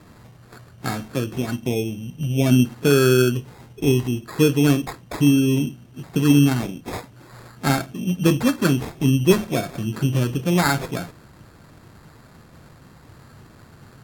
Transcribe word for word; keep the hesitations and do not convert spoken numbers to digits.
Uh, for example, one-third is equivalent to three ninths. Uh, the difference in this lesson compared to the last lesson